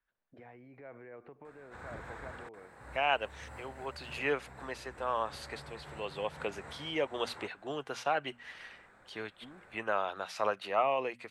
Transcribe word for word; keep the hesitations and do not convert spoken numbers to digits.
E aí, Gabriel, tô podendo, cara, qual que é a boa? Cara, eu outro dia comecei a ter umas questões filosóficas aqui, algumas perguntas, sabe? Que eu Hum? vi na, na sala de aula e que